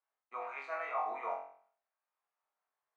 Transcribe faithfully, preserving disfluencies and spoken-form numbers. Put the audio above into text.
用起身咧又好用。